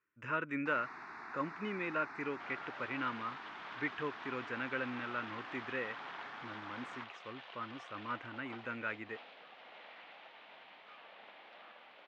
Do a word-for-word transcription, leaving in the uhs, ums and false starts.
ನಿರ್ಧಾರದಿಂದ ಕಂಪ್ನಿ ಮೇಲಾಗ್ತಿರೋ ಕೆಟ್ಟ ಪರಿಣಾಮ, ಬಿಟ್ಟು ಹೋಗ್ತಿರೋ ಜನಗಳನ್ನೆಲ್ಲ ನೋಡ್ತಿದ್ರೆ ನನ್ನ ಮನಸ್ಸಿಗೆ ಸ್ವಲ್ಪನೂ ಸಮಾಧಾನ ಇಲ್ದಂಗಾಗಿದೆ.